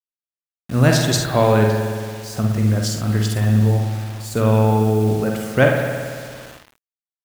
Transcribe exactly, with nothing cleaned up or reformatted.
And let's just call it something that's understandable. So let's fret